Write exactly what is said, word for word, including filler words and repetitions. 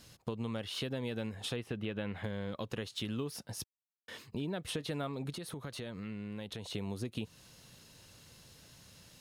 pod numer siedem jeden sześćset jeden o treści Luz i napiszecie nam, gdzie słuchacie najczęściej muzyki.